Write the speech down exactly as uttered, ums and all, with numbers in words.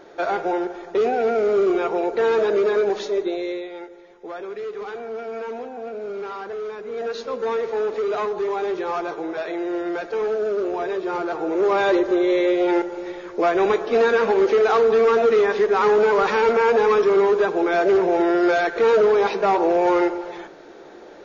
إنه كان من المفسدين ونريد أن نمن على الذين استضعفوا في الأرض ونجعلهم أئمة ونجعلهم الوارثين ونمكن لهم في الأرض ونري فرعون وهامان وجنودهما منهم ما كانوا يحذرون